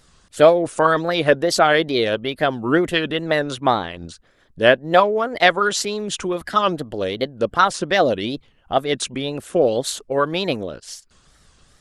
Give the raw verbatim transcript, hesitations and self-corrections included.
So firmly had this idea become rooted in men's minds that no one ever seems to have contemplated the possibility of its being false or meaningless.